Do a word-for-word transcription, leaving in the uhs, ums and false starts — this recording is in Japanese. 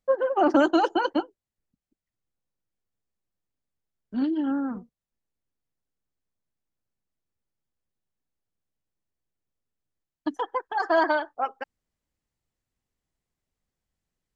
うんうん。わか